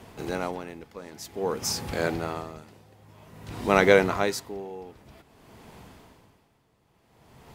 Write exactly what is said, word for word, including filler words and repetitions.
And then I went into playing sports. And uh, when I got into high school,